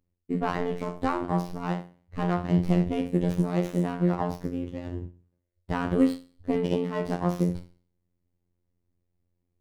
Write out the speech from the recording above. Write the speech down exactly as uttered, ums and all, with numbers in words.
Über eine Dropdown-Auswahl kann auch ein Template für das neue Szenario ausgewählt werden. Dadurch können Inhalte aus dem